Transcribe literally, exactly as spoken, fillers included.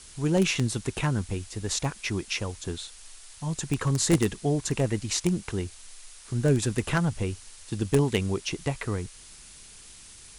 relations of the canopy to the statue it shelters are to be considered altogether distinctly from those of the canopy to the building which it decorates.